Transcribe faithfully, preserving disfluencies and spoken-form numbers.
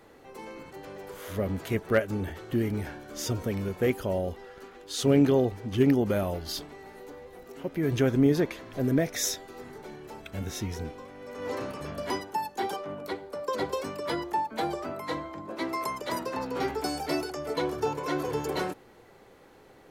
from Cape Breton doing something that they call Swingle Jingle Bells. Hope you enjoy the music and the mix and the season.